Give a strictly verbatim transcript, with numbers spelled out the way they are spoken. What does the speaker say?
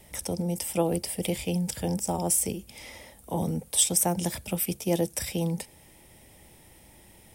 und mit Freude für die Kinder können da sein. Und schlussendlich profitieren die Kinder.